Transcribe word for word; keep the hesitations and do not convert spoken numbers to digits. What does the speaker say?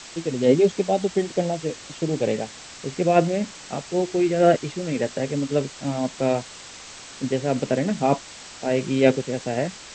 तो चली जाएगी, उसके बाद तो प्रिंट करना से शुरू करेगा। उसके बाद में आपको कोई ज़्यादा इशू नहीं रहता है कि मतलब अ, आपका जैसा आप बता रहे हैं ना हाफ आएगी या कुछ ऐसा है,